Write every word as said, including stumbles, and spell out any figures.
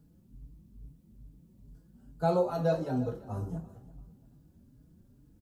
Kalau ada yang bertanya,